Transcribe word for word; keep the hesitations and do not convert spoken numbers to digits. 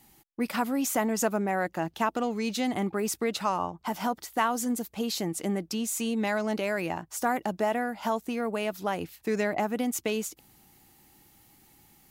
Recovery Centers of America, Capital Region, and Bracebridge Hall have helped thousands of patients in the D C, Maryland area start a better, healthier way of life through their evidence-based